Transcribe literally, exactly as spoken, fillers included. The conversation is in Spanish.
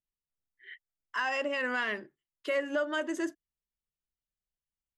A ver, Germán, ¿qué es lo más desesperante?